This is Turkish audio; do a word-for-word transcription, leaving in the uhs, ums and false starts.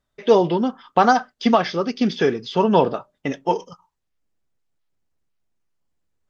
olduğunu bana kim aşıladı, kim söyledi? Sorun orada. Yani o,